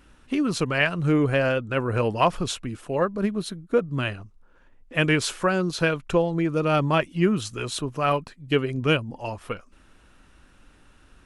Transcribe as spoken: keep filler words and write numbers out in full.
He was a man who had never held office before, but he was a good man, and his friends have told me that I might use this without giving them offense.